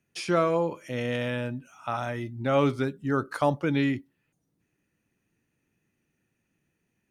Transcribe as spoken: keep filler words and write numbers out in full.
show, and I know that your company